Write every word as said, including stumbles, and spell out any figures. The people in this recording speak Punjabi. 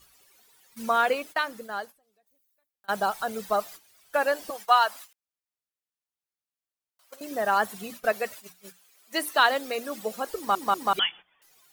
ਮਾੜੇ ਢੰਗ ਨਾਲ ਸੰਗਠਿਤ ਘਟਨਾ ਦਾ ਅਨੁਭਵ ਕਰਨ ਤੋਂ ਬਾਅਦ ਆਪਣੀ ਨਾਰਾਜ਼ਗੀ ਪ੍ਰਗਟ ਕੀਤੀ, ਜਿਸ ਕਾਰਨ ਮੈਨੂੰ ਬਹੁਤ